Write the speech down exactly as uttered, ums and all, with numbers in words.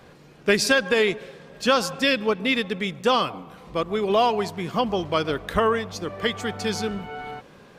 They said they just did what needed to be done, but we will always be humbled by their courage, their patriotism,